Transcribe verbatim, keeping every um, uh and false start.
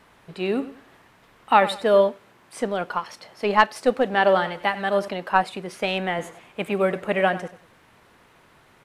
do are still similar cost. So you have to still put metal on it. That metal is going to cost you the same as if you were to put it onto